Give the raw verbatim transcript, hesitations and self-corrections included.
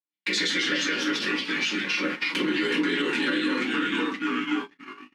Que se se se se se se se se